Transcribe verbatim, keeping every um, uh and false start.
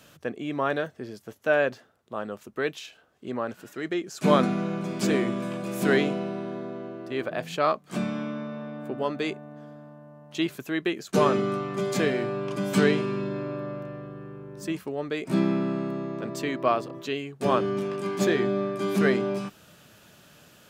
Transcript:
Then E minor, this is the third line of the bridge. E minor for three beats. One, two, three. D over F sharp for one beat. G for three beats. One, two, three. C for one beat. Then two bars on G. One, two, three.